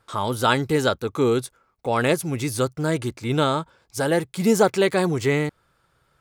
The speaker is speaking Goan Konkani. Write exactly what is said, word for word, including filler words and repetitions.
हांव जाण्टें जातकच कोणेंच म्हजी जतनाय घेतली ना जाल्यार कितें जातलें काय म्हजें?